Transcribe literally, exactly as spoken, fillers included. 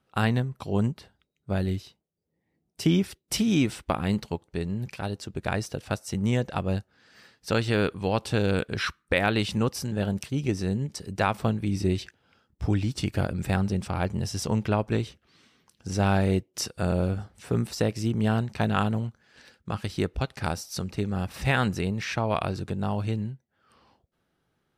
einem Grund, weil ich tief, tief beeindruckt bin, geradezu begeistert, fasziniert, aber solche Worte spärlich nutzen, während Kriege sind, davon, wie sich Politiker im Fernsehen verhalten. Es ist unglaublich. Seit äh, fünf, sechs, sieben Jahren, keine Ahnung, mache ich hier Podcasts zum Thema Fernsehen, schaue also genau hin